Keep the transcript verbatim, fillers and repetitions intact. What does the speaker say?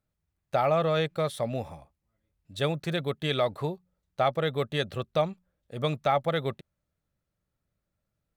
ତାଳର ଏକ ସମୂହ, ଯେଉଁଥିରେ ଗୋଟିଏ ଲଘୁ, ତା'ପରେ ଗୋଟିଏ ଧ୍ରୁତମ୍ ଏବଂ ତା'ପରେ ଗୋଟିଏ ।